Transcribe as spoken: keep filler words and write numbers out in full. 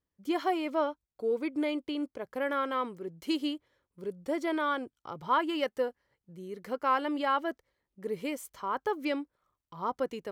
अद्य एव COVID nineteen प्रकरणानां वृद्धिः वृद्धजनान् अभाययत्, दीर्घकालं यावत् गृहे स्थातव्यम् आपतितम्।